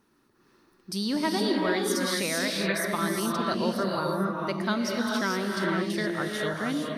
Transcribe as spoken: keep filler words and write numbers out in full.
Do you have any words to share in responding to the overwhelm that comes with trying to nurture our children?